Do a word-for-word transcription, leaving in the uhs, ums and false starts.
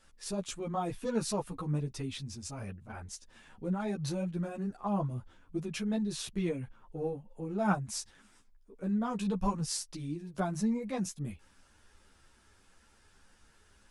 Such were my philosophical meditations as I advanced, when I observed a man in armour, with a tremendous spear or, or lance, and mounted upon a steed advancing against me.